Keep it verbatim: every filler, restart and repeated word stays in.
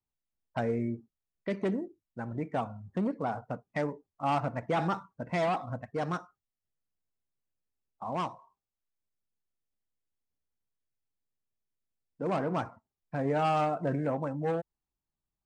Thì cái chính là mình chỉ cần thứ nhất là thịt heo, à, thịt nạc dăm á, thịt heo á, thịt nạc dăm á, ổn không? Đúng rồi, đúng rồi. Thì uh, định lượng mình mua